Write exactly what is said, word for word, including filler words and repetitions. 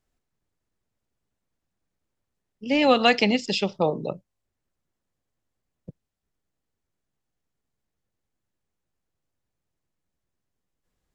ليه والله كان نفسي اشوفها والله.